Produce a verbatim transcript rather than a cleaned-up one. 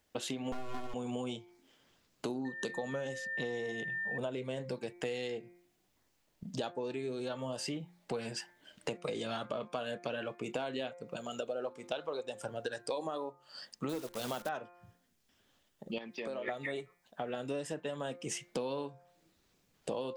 así muy, muy, muy... Tú te comes eh, un alimento que esté ya podrido, digamos así, pues te puede llevar para, para, para el hospital ya, te puede mandar para el hospital porque te enfermas del estómago, incluso te puede matar. Ya entiendo. Pero hablando, hablando de ese tema de que si todo, todo